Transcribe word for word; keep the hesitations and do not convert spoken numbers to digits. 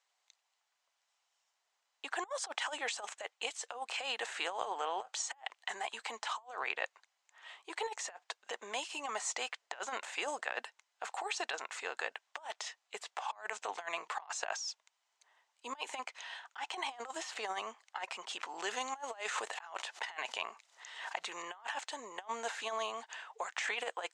You can also tell yourself that it's okay to feel a little upset and that you can tolerate it. You can accept that making a mistake doesn't feel good. Of course it doesn't feel good, but it's part of the learning process. You might think, I can handle this feeling. I can keep living my life without panicking. I do not have to numb the feeling or treat it like